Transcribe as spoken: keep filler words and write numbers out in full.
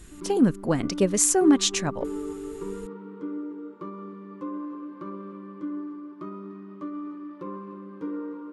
Came of Gwen to give us so much trouble.